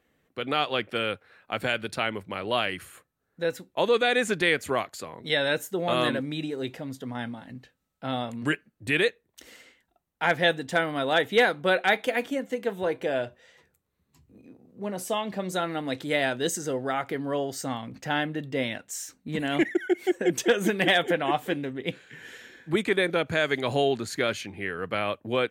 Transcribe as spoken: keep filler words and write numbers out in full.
but not like the I've had the time of my life. That's although that is a dance rock song. Yeah, that's the one um, that immediately comes to my mind. Um, did it? I've had the time of my life. Yeah, but I, I can't think of like a when a song comes on and I'm like, yeah, this is a rock and roll song. Time to dance. You know, it doesn't happen often to me. We could end up having a whole discussion here about what